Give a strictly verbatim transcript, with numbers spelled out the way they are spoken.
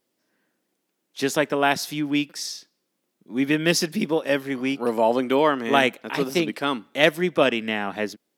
Just like the last few weeks, we've been missing people every week. Revolving door, man. Like, That's what I this think has become. Everybody now has